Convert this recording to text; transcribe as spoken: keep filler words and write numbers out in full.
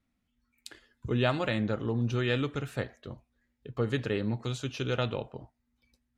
Vogliamo renderlo un gioiello perfetto, e poi vedremo cosa succederà dopo.